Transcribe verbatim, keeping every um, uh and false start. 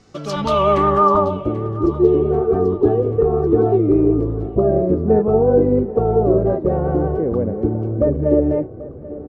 Amor. Pues me voy por allá. Qué buena.